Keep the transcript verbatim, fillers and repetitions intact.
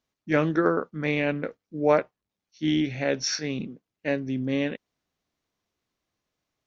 younger man what he had seen, and the man